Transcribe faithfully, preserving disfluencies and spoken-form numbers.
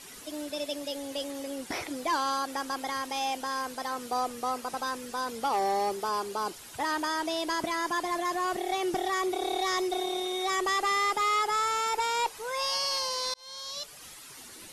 Ding ding ding ding ding ding dum dum bum bum bum bum bum bum bum bum bum bum bum bum bum bum be ba bra ba bra bra bra rim ran ran ran ba ba ba ba